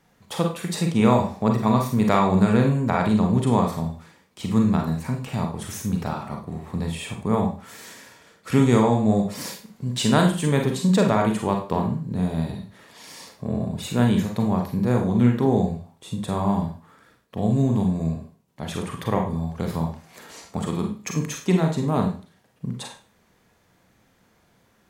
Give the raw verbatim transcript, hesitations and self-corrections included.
첫 출첵이요. 원디 반갑습니다. 오늘은 날이 너무 좋아서 기분만은 상쾌하고 좋습니다. 라고 보내주셨고요. 그러게요. 뭐 지난주쯤에도 진짜 날이 좋았던 네, 어, 시간이 있었던 것 같은데 오늘도 진짜 너무너무 날씨가 좋더라고요. 그래서 뭐 저도 좀 춥긴 하지만 좀 차,